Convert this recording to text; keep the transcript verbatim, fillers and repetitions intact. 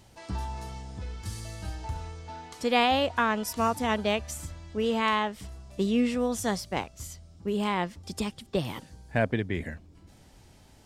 Today on Small Town Dicks, we have the usual suspects. We have Detective Dan. Happy to be here.